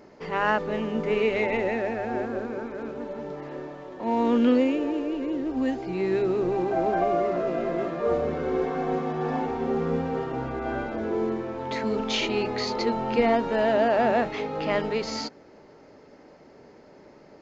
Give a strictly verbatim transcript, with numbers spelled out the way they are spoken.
Happened, dear, only with you. Two cheeks together can be